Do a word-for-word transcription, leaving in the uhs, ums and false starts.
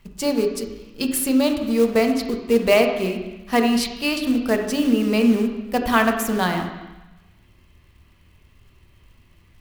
ਬੱਚੇ ਵਿੱਚ ਇੱਕ ਸੀਮੈਂਟ ਦੀ ਬੈਂਚ ਉੱਤੇ ਬਹਿ ਕੇ ਹਰਿਸ਼ਕੇਸ਼ ਮੁਖਰਜੀ ਨੇ ਮੈਨੂੰ ਕਥਾਨਕ ਸੁਣਾਇਆ।